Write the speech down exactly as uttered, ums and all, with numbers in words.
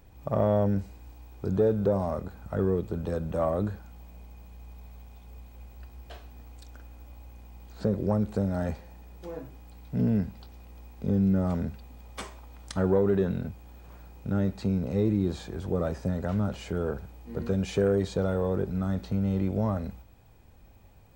Um, the dead dog. I wrote the dead dog. I think one thing I... When? Hmm, in, um, I wrote it in nineteen eighty is, is what I think. I'm not sure. Mm-hmm. But then Sherry said I wrote it in nineteen eighty-one.